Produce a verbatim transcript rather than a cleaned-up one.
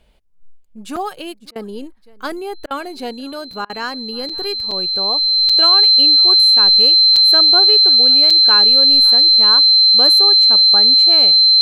જો એક જનીન અન્ય ત્રણ જનીનો દ્વારા નિયંત્રિત હોય તો ત્રણ ઇનપુટ્સ સાથે સંભવિત બુલિયન કાર્યોની સંખ્યા બસો છપ્પન છે.